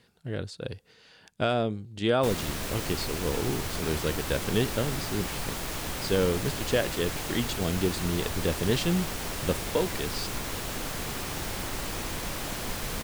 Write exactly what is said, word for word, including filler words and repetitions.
I gotta say. Um, geology. Okay, so whoa, so there's like a definition. Oh, this is interesting. So Mister ChatGPT for each one gives me the definition, the focus,